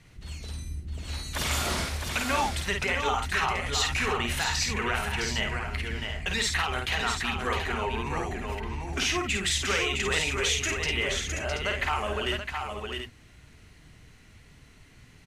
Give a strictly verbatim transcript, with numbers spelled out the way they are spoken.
Note the deadlock collar securely fastened around your neck. This collar cannot be broken or removed. Should you stray into any restricted area, the collar will...